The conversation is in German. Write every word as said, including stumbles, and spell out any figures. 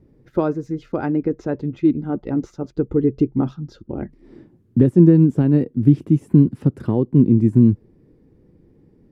bevor sie sich vor einiger Zeit entschieden hat, ernsthafte Politik machen zu wollen. Wer sind denn seine wichtigsten Vertrauten in diesem